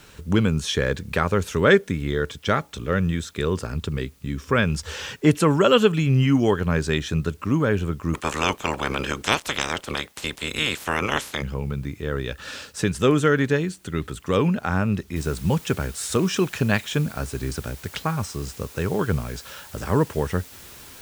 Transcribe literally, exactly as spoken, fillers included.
Women's Shed gather throughout the year to chat, to learn new skills and to make new friends. It's a relatively new organisation that grew out of a group of local women who got together to make P P E for a nursing home in the area. Since those early days, the group has grown and is as much about social connection as it is about the classes that they organise, as our reporter